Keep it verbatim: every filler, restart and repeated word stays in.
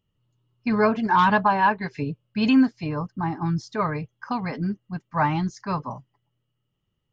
He wrote an autobiography, "Beating the Field: My Own Story", co-written with Brian Scoville.